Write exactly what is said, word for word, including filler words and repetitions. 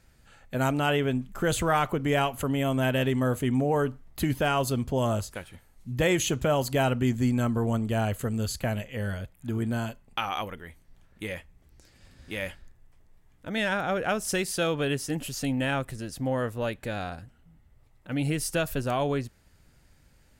And I'm not even, Chris Rock would be out for me on that Eddie Murphy, more two thousand plus. Gotcha. Dave Chappelle's got to be the number one guy from this kind of era. Do we not? Uh, I would agree. Yeah. Yeah. I mean, I, I, would, I would say so, but it's interesting now because it's more of like, uh, I mean, his stuff has always